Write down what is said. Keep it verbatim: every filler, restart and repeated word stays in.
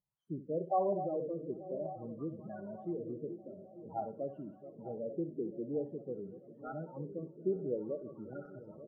Super power जावपाक सोदता म्हणजे ज्ञानाची अधिकता भारताची जगाचेर चलतली अशें तरेन कारण आमकां खूब व्हडलो इतिहास आसा.